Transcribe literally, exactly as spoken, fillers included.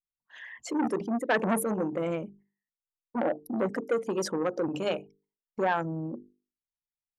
친구들이 힘들어하긴 했었는데 어 근데 그때 되게 좋았던 게 그냥